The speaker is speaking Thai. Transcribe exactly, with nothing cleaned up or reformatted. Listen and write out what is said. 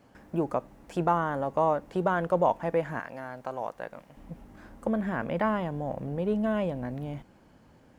อยู่กับที่บ้านแล้วก็ที่บ้านก็บอกให้ไปหางานตลอดแต่ก็มันหาไม่ได้อะหมอมันไม่ได้ง่ายอย่างนั้นไง